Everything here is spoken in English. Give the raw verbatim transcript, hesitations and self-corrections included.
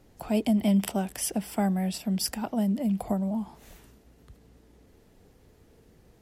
quite an influx of farmers from Scotland and Cornwall.